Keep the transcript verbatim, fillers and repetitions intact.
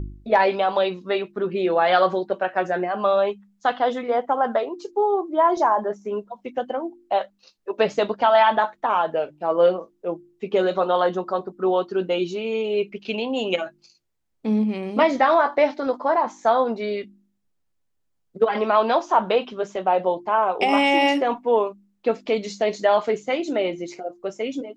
E aí minha mãe veio pro Rio, aí ela voltou pra casa da minha mãe. Só que a Julieta, ela é bem, tipo, viajada, assim, então fica tranquilo. É, eu percebo que ela é adaptada, que ela, eu fiquei levando ela de um canto pro outro desde pequenininha. Uhum. Mas dá um aperto no coração de do animal não saber que você vai voltar. O máximo de É, tempo que eu fiquei distante dela foi seis meses, que ela ficou seis meses